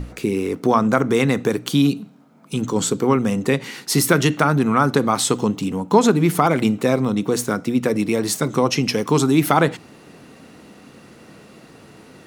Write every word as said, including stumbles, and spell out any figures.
che può andare bene per chi inconsapevolmente si sta gettando in un alto e basso continuo. Cosa devi fare all'interno di questa attività di real estate coaching? Cioè cosa devi fare